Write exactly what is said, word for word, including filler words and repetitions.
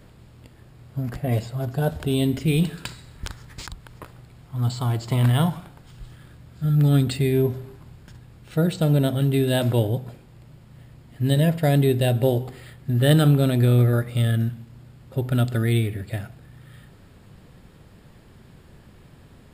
Okay, so I've got the N T on the side stand now. I'm going to, first I'm going to undo that bolt, and then after I undo that bolt, then I'm going to go over and open up the radiator cap.